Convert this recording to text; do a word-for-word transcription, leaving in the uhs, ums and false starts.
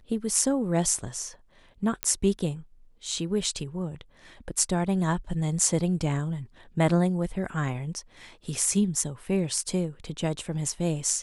He was so restless, not speaking. She wished he would, but starting up and then sitting down and meddling with her irons. He seemed so fierce, too, to judge from his face.